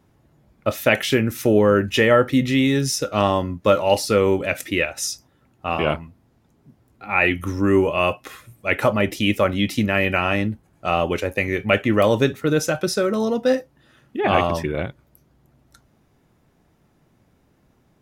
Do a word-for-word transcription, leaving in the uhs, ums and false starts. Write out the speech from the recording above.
affection for J R P Gs, um, but also F P S. Um, yeah. I grew up, I cut my teeth on U T ninety-nine, uh, which I think it might be relevant for this episode a little bit. Yeah, um, I can see that.